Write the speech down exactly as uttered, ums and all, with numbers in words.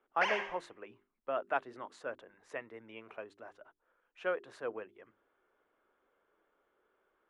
I may possibly, but that is not certain, send in the enclosed letter. Show it to Sir William.